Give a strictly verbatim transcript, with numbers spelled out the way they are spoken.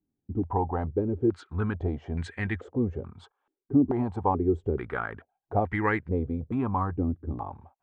Program benefits, limitations, and exclusions. Comprehensive Audio Study Guide. Copyright Navy B M R dot com.